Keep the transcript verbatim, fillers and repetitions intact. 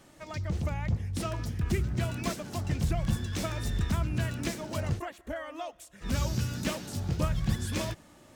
Like a fact, so keep your motherfucking jokes, cause I'm that nigga with a fresh pair of lokes. No jokes, but smoke.